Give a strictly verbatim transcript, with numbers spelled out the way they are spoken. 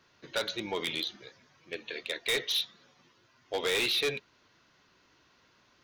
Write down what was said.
estats d'immobilisme, mentre que aquests obeeixen